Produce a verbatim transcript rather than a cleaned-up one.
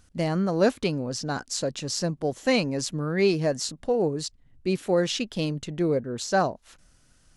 Then the lifting was not such a simple thing as Marie had supposed before she came to do it herself.